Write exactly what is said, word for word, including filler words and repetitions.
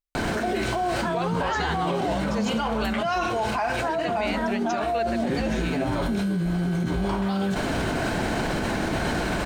Qualcosa hanno c'è un problema potrebbe entrare in gioco la tecnologia.